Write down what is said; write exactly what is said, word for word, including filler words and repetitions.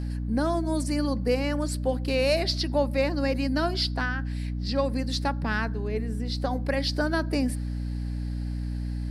Não nos iludemos, porque este governo ele não está de ouvidos tapados. Eles estão prestando atenção